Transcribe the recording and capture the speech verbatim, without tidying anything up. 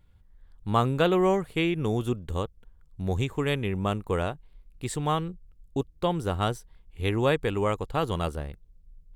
মাংগালোৰৰ সেই নৌ-যুদ্ধত মহীশূৰে নিৰ্মাণ কৰা কিছুমান উত্তম জাহাজ হেৰুৱাই পেলোৱাৰ কথা জনা যায়।